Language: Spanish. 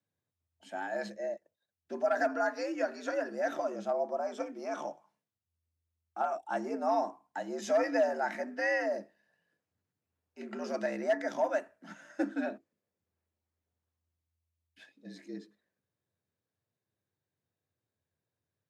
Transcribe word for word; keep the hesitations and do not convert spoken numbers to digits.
O sea, es... Eh, tú, por ejemplo, aquí, yo aquí soy el viejo, yo salgo por ahí, soy viejo. Claro, allí no, allí soy de la gente, incluso te diría que joven. Es que es...